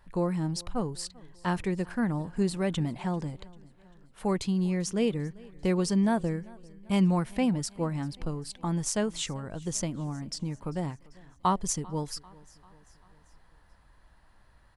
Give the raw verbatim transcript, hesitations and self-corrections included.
Gorham's post after the colonel whose regiment held it. Fourteen years later, there was another and more famous Gorham's post on the south shore of the Saint Lawrence near Quebec, opposite Wolfe's